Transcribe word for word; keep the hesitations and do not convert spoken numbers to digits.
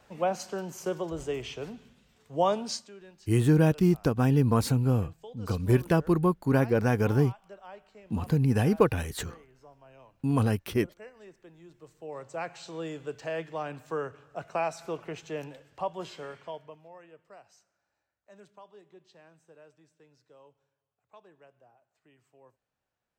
हिजो राति तपाईँले मसँग गम्भीरतापूर्वक कुरा गर्दा गर्दै म त निदाइ पठाएछु। मलाई खेद।